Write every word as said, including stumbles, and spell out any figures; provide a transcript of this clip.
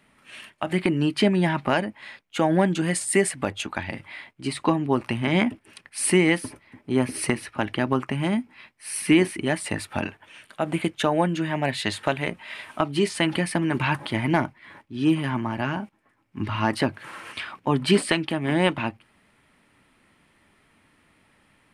अब देखिए नीचे में यहाँ पर चौवन जो है शेष बच चुका है, जिसको हम बोलते हैं शेष या शेषफल। क्या बोलते हैं? शेष या शेषफल। अब देखिए चौवन जो है हमारा शेषफल है। अब जिस संख्या से हमने भाग किया है ना, ये है हमारा भाजक, और जिस संख्या में भाग